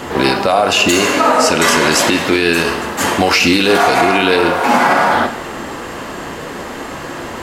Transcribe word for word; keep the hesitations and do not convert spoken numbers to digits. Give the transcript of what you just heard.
proprietari și să le se restituie moșiile, pădurile,